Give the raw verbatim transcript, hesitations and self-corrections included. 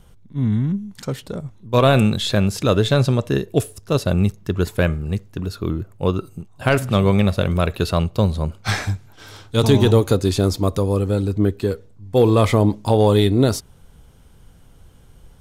Mm, kanske det. Bara en känsla. Det känns som att det är ofta så här nittio plus fem, nittio plus sju. Och hälften av gångerna så är det Marcus Antonsson. Jag tycker ja. dock att det känns som att det har varit väldigt mycket bollar som har varit inne.